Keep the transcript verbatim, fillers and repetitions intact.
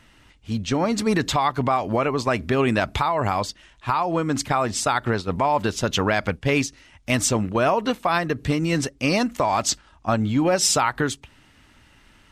He joins me to talk about what it was like building that powerhouse, how women's college soccer has evolved at such a rapid pace, and some well-defined opinions and thoughts on U S soccer's